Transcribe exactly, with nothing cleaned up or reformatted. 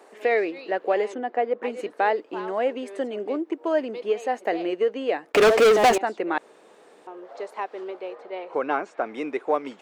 Ferry, la cual es una calle principal y no he visto ningún tipo de limpieza hasta el mediodía. Creo que es bastante mal. Jonás también dejó a millones